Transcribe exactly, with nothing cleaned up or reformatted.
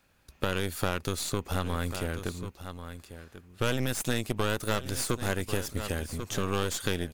برای فردا صبح هماهنگ کرده بود، ولی مثل اینکه باید قبل صبح حرکت میکردیم چون راهش خیلی